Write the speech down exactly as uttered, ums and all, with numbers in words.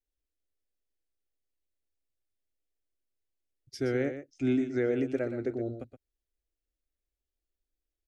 Se ve, li- se ve literalmente como un... pa-